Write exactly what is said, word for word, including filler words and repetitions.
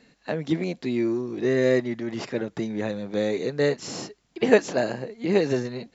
I'm giving it to you then you do this kind of thing behind my back and that's it hurts lah it hurts doesn't it